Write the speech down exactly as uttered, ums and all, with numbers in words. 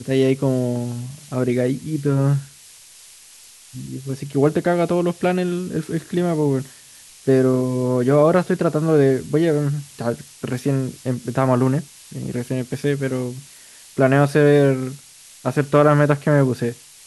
Está ahí como abrigadito. Y pues sí que igual te caga todos los planes el, el- el clima, pues, weón. Pero yo ahora estoy tratando de. Voy a. Ya, recién em- estábamos a lunes y recién empecé, pero planeo hacer, hacer todas las metas que me puse.